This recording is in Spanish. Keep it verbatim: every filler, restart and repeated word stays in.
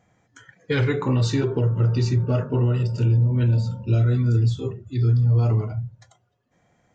Es reconocido por participar por varias telenovelas: La reina del sur y Doña Bárbara.